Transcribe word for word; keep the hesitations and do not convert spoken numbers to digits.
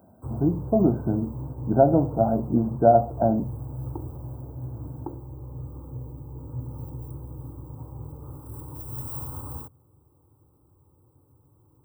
this solution, dragonfly is just an